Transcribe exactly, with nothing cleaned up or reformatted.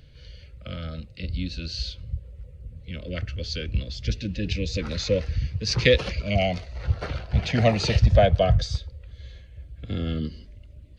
Um, it uses, you know, electrical signals, just a digital signal. So this kit, um, two hundred sixty-five bucks. Um,